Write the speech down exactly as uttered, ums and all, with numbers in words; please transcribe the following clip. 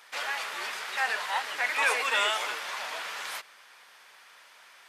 Cara, pega você.